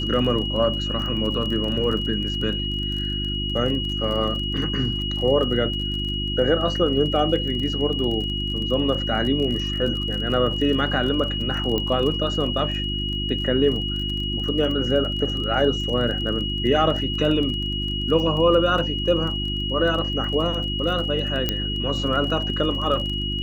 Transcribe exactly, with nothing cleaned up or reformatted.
جرامر وقواعد بصراحة الموضوع بيبقى مقرب بالنسبة لي، فاهم؟ ف حوار بجد. ده غير اصلا ان انت عندك الانجليزي برضو نظامنا في تعليمه مش حلو، يعني انا ببتدي معاك اعلمك النحو والقواعد وانت اصلا ما بتعرفش تتكلمه. المفروض نعمل زي الطفل العيل الصغير، احنا بن- بيعرف يتكلم لغة هو ولا بيعرف يكتبها ولا يعرف نحوها ولا يعرف اي حاجة. يعني معظم العيال تعرف تتكلم عربي